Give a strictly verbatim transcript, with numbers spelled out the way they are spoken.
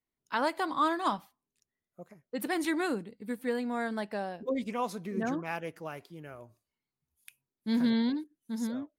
I like them on and off. Okay. It depends your mood. If you're feeling more in like a... Well, you can also do the no? dramatic, like, you know... Mm-hmm. Kind of, mm-hmm. So.